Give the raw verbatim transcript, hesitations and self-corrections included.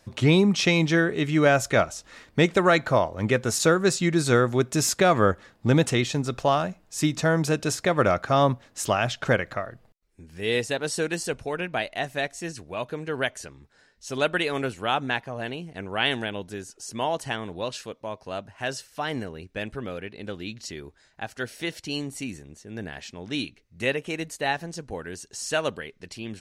Game changer if you ask us. Make the right call and get the service you deserve with Discover. Limitations apply. See terms at discover.com slash credit card. This episode is supported by F X's Welcome to Wrexham. Celebrity owners Rob McElhenney and Ryan Reynolds' small-town Welsh football club has finally been promoted into League Two after fifteen seasons in the National League. Dedicated staff and supporters celebrate the team's